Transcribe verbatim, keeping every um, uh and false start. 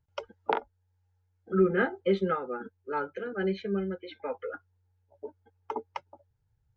L'una és nova, l'altra va néixer en el mateix poble.